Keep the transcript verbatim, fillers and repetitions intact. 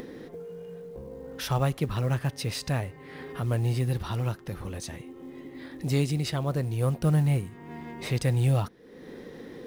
সবাইকে ভালো রাখার চেষ্টায় আমরা নিজেদের ভালো রাখতে ভুলে যাই। যে জিনিস আমাদের নিয়ন্ত্রণে নেই সেটা নিয়েও